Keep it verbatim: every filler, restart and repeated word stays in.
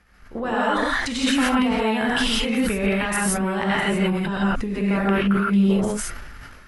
Well, did you find Diana? His spirit asked Marilla as they went up through the garden green needles.